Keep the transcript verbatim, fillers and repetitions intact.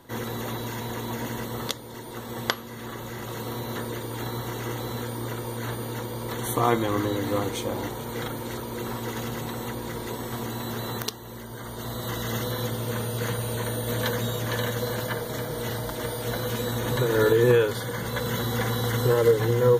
five millimeter drive shaft. There it is. Now there's no